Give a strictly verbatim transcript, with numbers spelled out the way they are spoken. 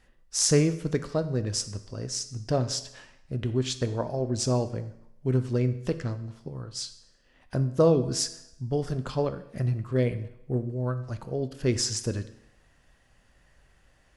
Save for the cleanliness of the place, the dust, into which they were all resolving, would have lain thick on the floors, and those, both in color and in grain, were worn like old faces that had